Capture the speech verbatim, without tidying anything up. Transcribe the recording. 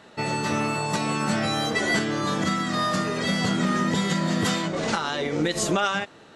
I miss my